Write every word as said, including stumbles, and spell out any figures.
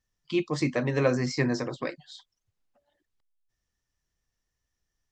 equipos y también de las decisiones de los dueños.